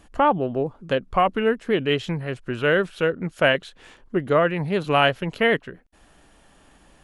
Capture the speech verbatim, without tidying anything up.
probable that popular tradition has preserved certain facts regarding his life and character.